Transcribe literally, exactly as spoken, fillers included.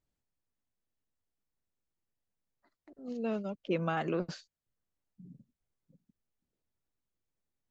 No, no, qué malos.